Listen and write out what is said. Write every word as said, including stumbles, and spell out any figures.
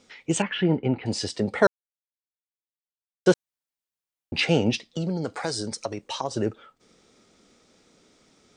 is actually an inconsistent paradigm. The system changed even in the presence of a positive